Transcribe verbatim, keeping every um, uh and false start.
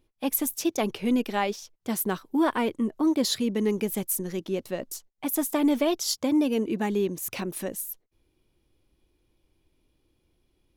existiert ein Königreich, das nach uralten, ungeschriebenen Gesetzen regiert wird. Es ist eine Welt ständigen Überlebenskampfes.